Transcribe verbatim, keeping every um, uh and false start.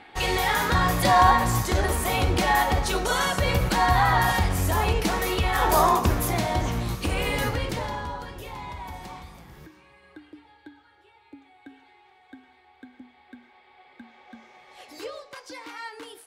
You thought you had me